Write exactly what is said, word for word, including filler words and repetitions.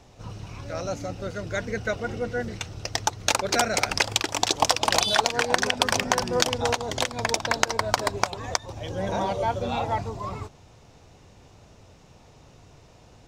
చాలా సంతోషం. గట్టిగా చప్పట్లు కొట్టండి. కొట్టారా? మాట్లాడుతున్నారు.